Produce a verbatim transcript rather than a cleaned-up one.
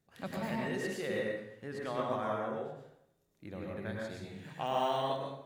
Okay. And this kid has gone viral. You don't need a vaccine. Um,